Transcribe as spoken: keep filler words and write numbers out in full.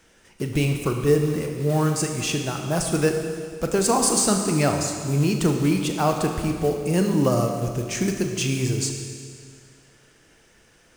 It being forbidden, it warns that you should not mess with it. But there's also something else. We need to reach out to people in love with the truth of Jesus